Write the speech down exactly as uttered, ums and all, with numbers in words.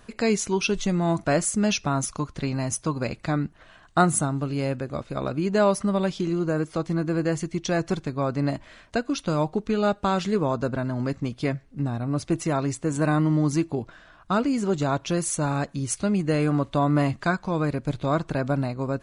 I slušat ćemo pesme španskog trinaestog veka. Ansambl je Begofia La Vida osnovala hiljadu devetsto devedeset četvrte. godine, tako što je okupila pažljivo odabrane umetnike, naravno specijaliste za ranu muziku, ali izvođače sa istom idejom o tome kako ovaj repertoar treba negovati